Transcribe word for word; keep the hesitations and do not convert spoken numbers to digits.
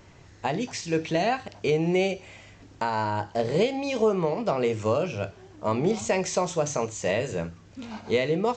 Alix Leclerc est né à Rémiremont dans les Vosges en mille cinq cent soixante-seize et elle est morte